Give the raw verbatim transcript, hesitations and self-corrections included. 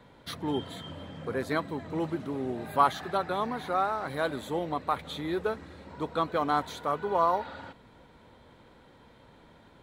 Os clubes, por exemplo, o clube do Vasco da Gama já realizou uma partida do campeonato estadual